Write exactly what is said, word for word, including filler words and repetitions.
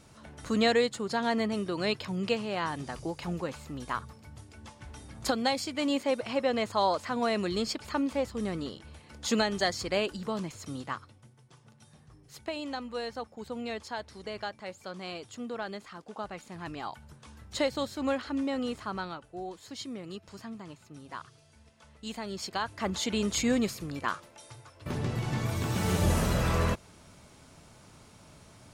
분열을 조장하는 행동을 경계해야 한다고 경고했습니다. 전날 시드니 해변에서 상어에 물린 십삼 세 소년이 중환자실에 입원했습니다. 스페인 남부에서 고속열차 두 대가 탈선해 충돌하는 사고가 발생하며 최소 이십일 명이 사망하고 수십 명이 부상당했습니다. 이상 이 시각 간추린 주요 뉴스입니다.